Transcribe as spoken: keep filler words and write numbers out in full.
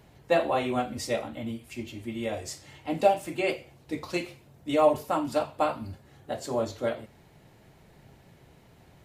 That way you won't miss out on any future videos. And don't forget to click the old thumbs up button. That's always great.